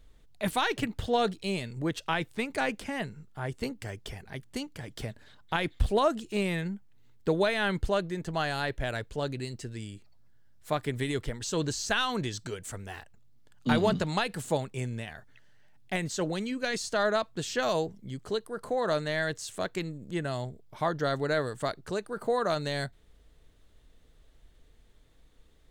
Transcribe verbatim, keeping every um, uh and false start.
If I can plug in, which I think I can, I think I can, I think I can, I plug in the way I'm plugged into my iPad, I plug it into the fucking video camera. So the sound is good from that. Mm-hmm. I want the microphone in there. And so when you guys start up the show, you click record on there. It's fucking, you know, hard drive, whatever. Click record on there.